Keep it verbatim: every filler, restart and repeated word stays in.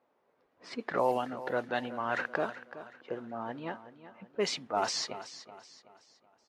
Si trovano tra Danimarca, Germania e Paesi Bassi.